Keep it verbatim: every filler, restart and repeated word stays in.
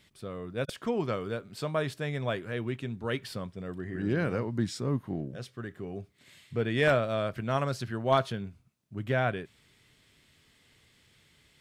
So that's cool though. That somebody's thinking like, hey, we can break something over here. Yeah, that would be so cool. That's pretty cool. But uh, yeah, uh, if Anonymous, if you're watching, we got it.